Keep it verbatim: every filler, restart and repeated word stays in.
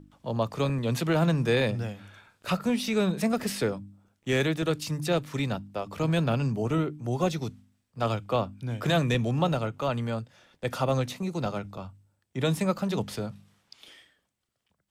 어, 막 그런 연습을 하는데 네. 가끔씩은 생각했어요. 예를 들어 진짜 불이 났다. 그러면 나는 뭐를 뭐 가지고 나갈까? 네. 그냥 내 몸만 나갈까? 아니면 내 가방을 챙기고 나갈까? 이런 생각한 적 없어요?